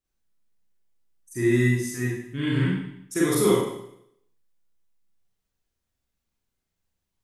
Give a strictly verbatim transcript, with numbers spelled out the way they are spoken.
Sei, sei. Uhum. Você gostou?